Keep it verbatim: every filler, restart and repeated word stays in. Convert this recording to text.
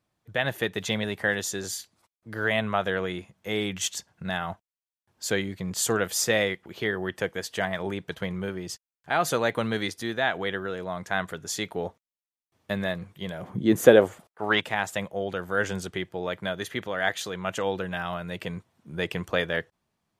benefit that Jamie Lee Curtis is grandmotherly aged now. So you can sort of say, here, we took this giant leap between movies. I also like when movies do that, wait a really long time for the sequel. And then, you know, instead of recasting older versions of people, like, no, these people are actually much older now and they can they can play their